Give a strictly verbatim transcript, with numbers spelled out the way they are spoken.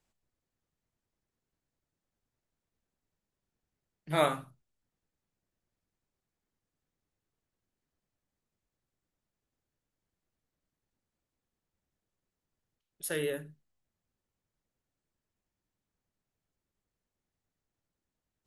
हाँ। सही है।